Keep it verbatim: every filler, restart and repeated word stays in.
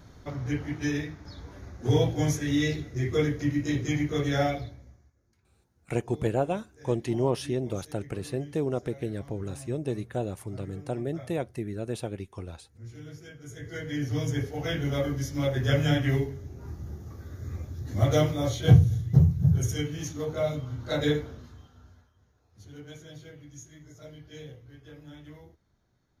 Députés, hauts conseillers des collectivités territoriales. Recuperada, continuó siendo hasta el presente una pequeña población dedicada fundamentalmente a actividades agrícolas. Madame la chef de service local du Cadet, monsieur le médecin chef du district sanitaire de Diamniadio,